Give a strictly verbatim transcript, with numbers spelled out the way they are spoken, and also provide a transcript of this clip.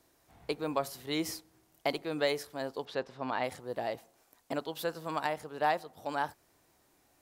Ik ben Bas de Vries en ik ben bezig met het opzetten van mijn eigen bedrijf. En het opzetten van mijn eigen bedrijf, dat begon eigenlijk